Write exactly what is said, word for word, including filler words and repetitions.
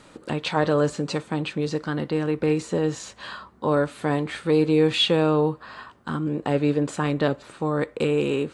I try to listen to French music on a daily basis or French radio show. Um, I've even signed up for a